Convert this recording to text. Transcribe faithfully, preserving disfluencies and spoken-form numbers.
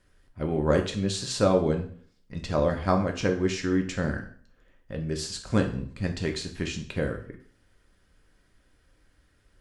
I will write to Missus Selwyn and tell her how much I wish your return, and Missus Clinton can take sufficient care of you."